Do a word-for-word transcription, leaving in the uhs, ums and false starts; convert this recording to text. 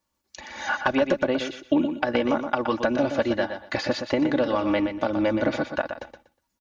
Aviat apareix un edema al voltant de la ferida, que s'estén gradualment pel membre afectat.